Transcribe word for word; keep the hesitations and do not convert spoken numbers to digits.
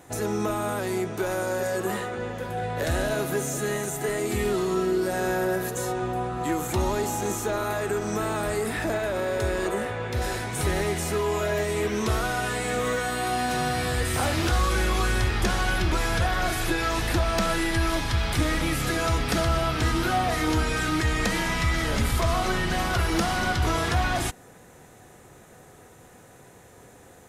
In my bed, ever since that you left, your voice inside of my head takes away my rest. I know that we're done, but I'll still call you. Can you still come and lay with me? You're falling out of love, but I